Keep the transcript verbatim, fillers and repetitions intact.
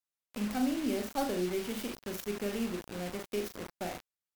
in coming years how the relationship specifically with the United States will affect